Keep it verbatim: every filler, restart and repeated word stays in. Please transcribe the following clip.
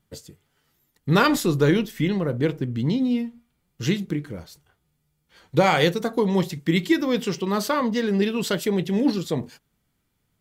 Нам создают фильм Роберто Бенини «Жизнь прекрасна». Да, это такой мостик перекидывается, что на самом деле наряду со всем этим ужасом